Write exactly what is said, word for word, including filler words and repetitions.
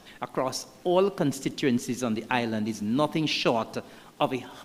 across all constituencies on the island is nothing short of a